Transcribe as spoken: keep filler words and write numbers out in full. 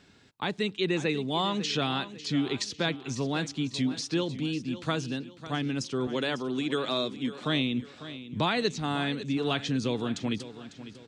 I think it is a long shot to expect Zelensky to still be the president, prime minister, whatever, leader of Ukraine by the time the election is over in twenty twenty.